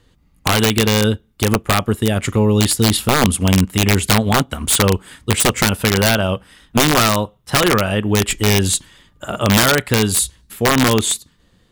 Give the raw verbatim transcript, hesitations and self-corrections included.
Are they going to give a proper theatrical release to these films when theaters don't want them? So they're still trying to figure that out. Meanwhile, Telluride, which is uh, America's foremost